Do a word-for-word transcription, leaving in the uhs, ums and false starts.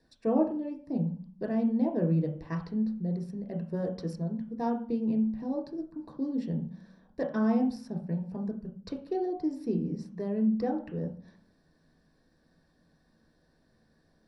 Extraordinary thing, but I never read a patent medicine advertisement without being impelled to the conclusion that I am suffering from the particular disease therein dealt with.